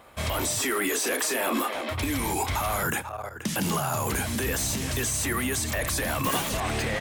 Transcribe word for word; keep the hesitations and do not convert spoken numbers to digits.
On Sirius X M. New, hard, hard, and loud. This is Sirius X M.